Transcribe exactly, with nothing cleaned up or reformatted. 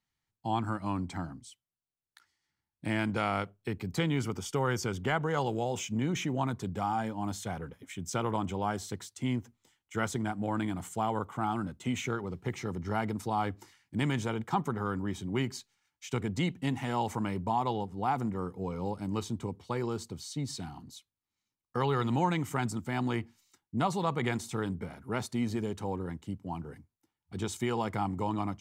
on her own terms. And uh, it continues with the story. It says, Gabriella Walsh knew she wanted to die on a Saturday. She'd settled on July sixteenth, dressing that morning in a flower crown and a T-shirt with a picture of a dragonfly, an image that had comforted her in recent weeks. She took a deep inhale from a bottle of lavender oil and listened to a playlist of sea sounds. Earlier in the morning, friends and family nuzzled up against her in bed. Rest easy, they told her, and keep wandering. I just feel like I'm going on a